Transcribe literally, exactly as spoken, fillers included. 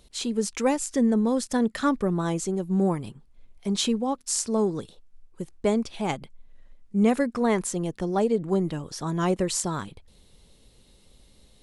She was dressed in the most uncompromising of mourning, and she walked slowly, with bent head, never glancing at the lighted windows on either side.